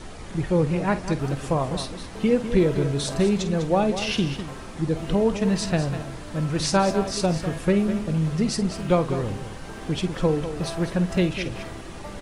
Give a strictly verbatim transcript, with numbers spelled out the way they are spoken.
Before he acted in a farce, he appeared on the stage in a white sheet with a torch in his hand and recited some profane and indecent doggerel, which he called his recantation.